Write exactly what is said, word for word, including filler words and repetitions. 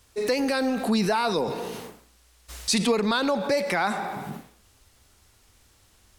tengan cuidado. Si tu hermano peca,